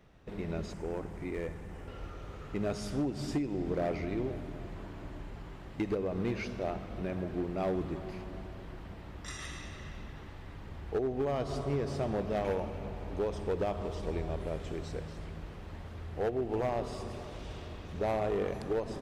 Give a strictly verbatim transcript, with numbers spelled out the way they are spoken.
i na skorpije i na svu silu vražiju i da vam ništa ne mogu nauditi. Ovu vlast nije samo dao Gospod apostolima, braćo i sestre. Ovu vlast daje Gospod